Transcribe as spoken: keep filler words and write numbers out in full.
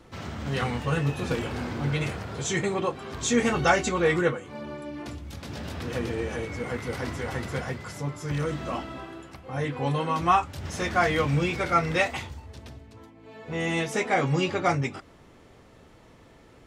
いやもうこれぶっ通せばいいよ。関係ねえよ。周辺ごと周辺の第一ごとえぐればいい。いやいやいや、はい強いはい強いはい強いはい強いはいクソ強いと。はい、このまま世界をむいかかんで、えー、世界をむいかかんで